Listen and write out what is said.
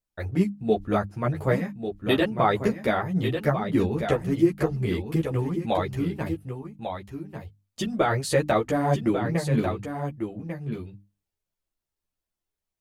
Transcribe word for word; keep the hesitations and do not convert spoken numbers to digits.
Bạn biết một loạt mánh khóe để đánh bại tất cả những cám dỗ trong thế giới công nghệ kết nối mọi thứ này. Mọi thứ này, chính bạn sẽ tạo ra đủ năng lượng.